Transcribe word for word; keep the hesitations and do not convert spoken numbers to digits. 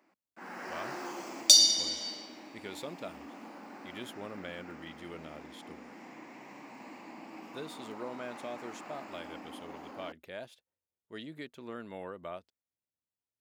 Why? Well, because sometimes you just want a man to read you a naughty story. This is a Romance Author Spotlight episode of the podcast where you get to learn more about